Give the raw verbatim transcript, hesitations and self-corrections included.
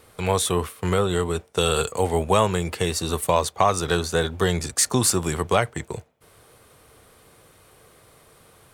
I'm also familiar with the overwhelming cases of false positives that it brings exclusively for black people.